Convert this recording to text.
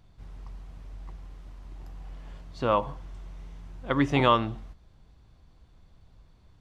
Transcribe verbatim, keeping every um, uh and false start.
So everything on